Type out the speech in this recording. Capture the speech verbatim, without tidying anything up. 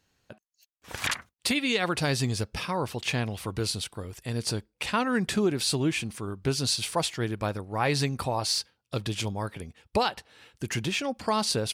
T V advertising is a powerful channel for business growth, and it's a counterintuitive solution for businesses frustrated by the rising costs of digital marketing. But the traditional process